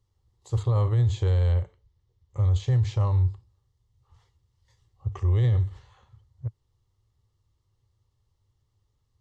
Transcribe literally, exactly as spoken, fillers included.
צריך להבין שאנשים שם, הכלואים,